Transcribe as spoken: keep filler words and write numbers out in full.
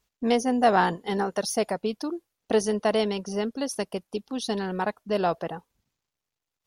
Més endavant, en el tercer capítol, presentarem exemples d'aquest tipus en el marc de l'òpera.